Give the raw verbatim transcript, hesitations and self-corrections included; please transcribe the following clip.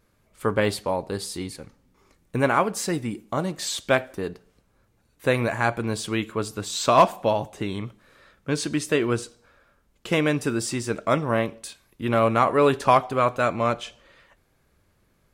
for baseball this season. And then I would say the unexpected thing that happened this week was the softball team. Mississippi State was came into the season unranked, you know, not really talked about that much.